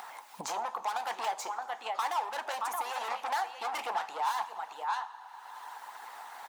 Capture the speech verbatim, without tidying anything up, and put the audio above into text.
ஜிம்முக்கு பணம் கட்டியாச்சு, ஆனா உடற்பயிற்சி செய்ய எழுப்பினா எந்திரிக்க மாட்டியா மாட்டியா